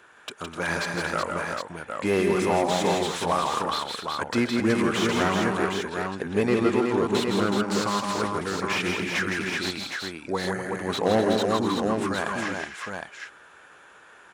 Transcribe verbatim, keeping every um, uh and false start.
A vast meadow, gay with all sorts of flowers, a deep river surrounded, and many little brooks murmured softly under the shady trees, where it was always cool and fresh.